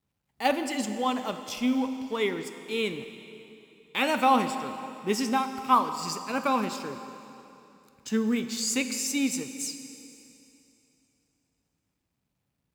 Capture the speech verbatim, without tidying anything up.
Evans is one of two players in N F L history. This is not college, this is N F L history. To reach six seasons